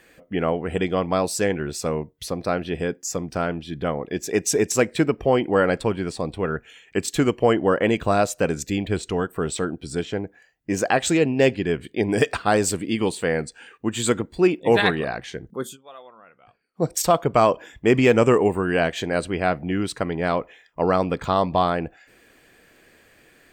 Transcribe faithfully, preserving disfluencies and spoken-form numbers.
you know, hitting on Miles Sanders. So sometimes you hit, sometimes you don't. It's it's it's like to the point where, and I told you this on Twitter, it's to the point where any class that is deemed historic for a certain position is actually a negative in the eyes of Eagles fans, which is a complete exactly. overreaction. Which is what I want to write about. Let's talk about maybe another overreaction as we have news coming out around the combine.